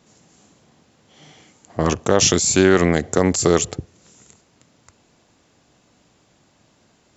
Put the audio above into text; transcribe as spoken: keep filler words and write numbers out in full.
аркаша северный концерт